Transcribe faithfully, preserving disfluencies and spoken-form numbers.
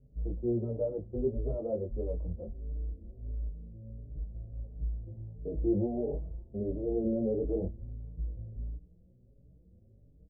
Türkiye'yi göndermek için de bize haber bekliyorlar komutanım. Peki bu Nezih'in elinden hedefi mi?